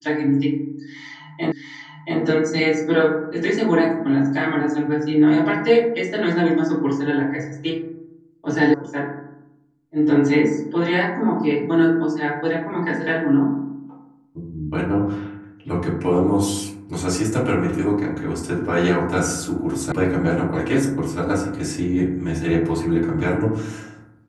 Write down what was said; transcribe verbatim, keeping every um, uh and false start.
transmitir. En entonces, pero estoy segura que con las cámaras o algo así, ¿no? Y aparte, esta no es la misma sucursal a la que asistí, o sea, la sucursal. Entonces, podría como que, bueno, o sea, podría como que hacer algo, ¿no? Bueno, lo que podemos, o sea, sí está permitido que aunque usted vaya a otra sucursal, puede cambiarlo a cualquier sucursal, así que sí me sería posible cambiarlo.